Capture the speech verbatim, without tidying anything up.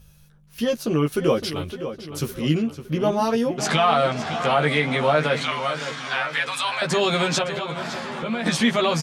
vier zu null für Deutschland. Zufrieden, lieber Mario? Ist klar, ähm, gerade gegen Gibraltar. Ich, äh, wir hätten uns auch mehr Tore gewünscht, aber wenn man den Spielverlauf